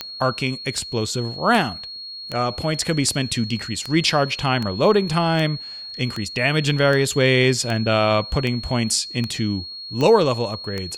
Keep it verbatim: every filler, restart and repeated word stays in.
arcing explosive round. Uh, points can be spent to decrease recharge time or loading time, increase damage in various ways, and uh, putting points into lower level upgrades